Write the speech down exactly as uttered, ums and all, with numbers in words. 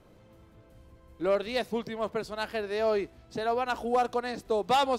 Los diez últimos personajes de hoy se lo van a jugar con esto. ¡Vamos!